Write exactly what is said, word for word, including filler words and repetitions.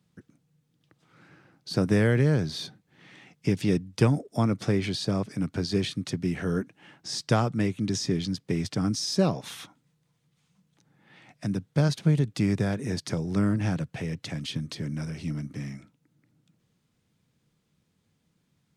So there it is. If you don't want to place yourself in a position to be hurt, stop making decisions based on self. And the best way to do that is to learn how to pay attention to another human being.